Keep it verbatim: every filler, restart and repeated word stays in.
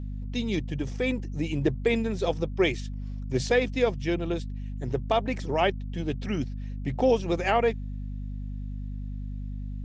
continue to defend the independence of the press, the safety of journalists, and the public's right to the truth, because without a